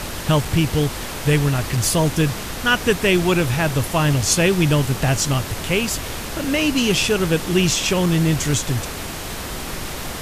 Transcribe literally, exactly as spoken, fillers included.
health people. They were not consulted. Not that they would have had the final say. We know that that's not the case. But maybe you should have at least shown an interest in